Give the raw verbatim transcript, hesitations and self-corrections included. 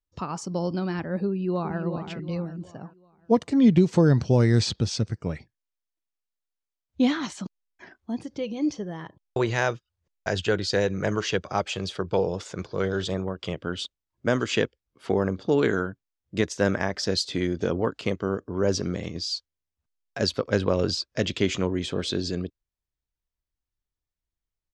possible, no matter who you are or what you're doing. So, what can you do for employers specifically? Yeah, so let's dig into that. We have, as Jody said, membership options for both employers and work campers. Membership for an employer gets them access to the work camper resumes, as, as well as educational resources and